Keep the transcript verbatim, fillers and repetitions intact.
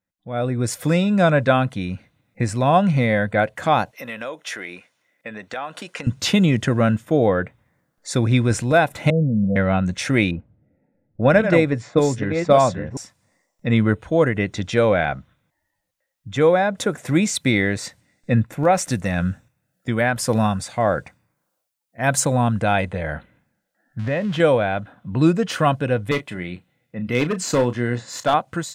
While he was fleeing on a donkey, his long hair got caught in an oak tree, and the donkey continued to run forward, so he was left hanging there on the tree. One of David's soldiers saw this, and he reported it to Joab. Joab took three spears and thrusted them through Absalom's heart. Absalom died there. Then Joab blew the trumpet of victory, and David's soldiers stopped pursuing